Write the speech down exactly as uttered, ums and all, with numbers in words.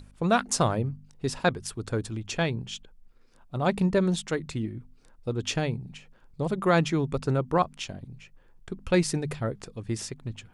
From that time, his habits were totally changed, and I can demonstrate to you that a change, not a gradual but an abrupt change, took place in the character of his signature.